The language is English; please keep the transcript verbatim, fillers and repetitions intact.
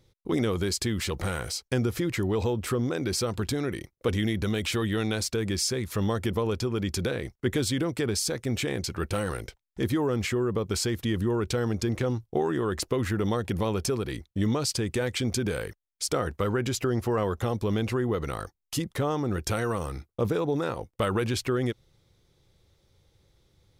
We know this too shall pass, and the future will hold tremendous opportunity. But you need to make sure your nest egg is safe from market volatility today, because you don't get a second chance at retirement. If you're unsure about the safety of your retirement income or your exposure to market volatility, you must take action today. Start by registering for our complimentary webinar, Keep Calm and Retire On. Available now by registering at